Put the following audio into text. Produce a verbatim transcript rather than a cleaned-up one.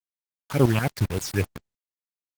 how to react to this if